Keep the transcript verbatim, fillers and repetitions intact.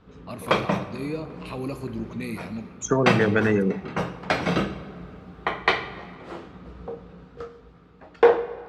ارفع العرضيه، احاول اخد ركنيه. شغل اليابانيه بقى.